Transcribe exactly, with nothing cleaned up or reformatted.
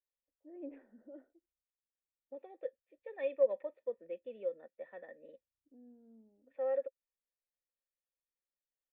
きついな。もともとちっちゃなイボがポツポツできるようになって、肌に。うーん。触ると